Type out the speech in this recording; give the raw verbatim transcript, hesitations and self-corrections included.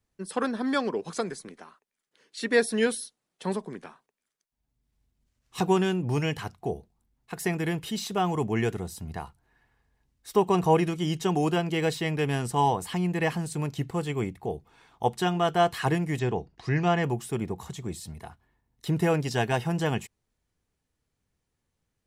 서른한 명으로 확산됐습니다. 씨비에스 뉴스 정석구입니다. 학원은 문을 닫고 학생들은 피시방으로 몰려들었습니다. 수도권 거리두기 이 점 오 단계가 시행되면서 상인들의 한숨은 깊어지고 있고 업장마다 다른 규제로 불만의 목소리도 커지고 있습니다. 김태현 기자가 현장을